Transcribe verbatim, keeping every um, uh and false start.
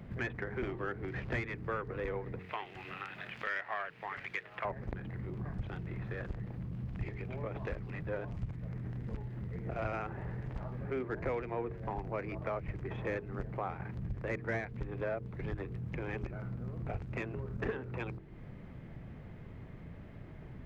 Mister Hoover, who stated verbally over the phone, and it's very hard for him to get to talk with Mister Hoover on Sunday, he said. He gets fussed at when he does. Uh, Hoover told him over the phone what he thought should be said in reply. They drafted it up, presented it to him at about ten, ten